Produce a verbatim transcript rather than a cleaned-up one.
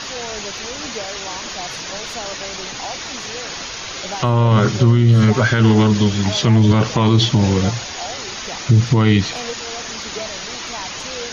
for the three-day-long festival celebrating all things year. اه دوي هيبقى حلو برضه في سنة ظرف خالص وكويس.